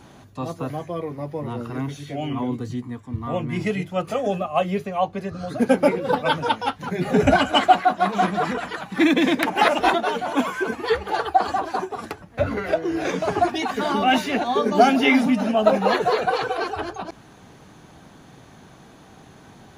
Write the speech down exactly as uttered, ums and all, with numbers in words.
Тастар. Напару, напару. Ауылда жейтін еқын. Оны бекер үйтіп атыр, оны ертең алып кететін болса, Вообще, жан жегіз бүйтім адам ба?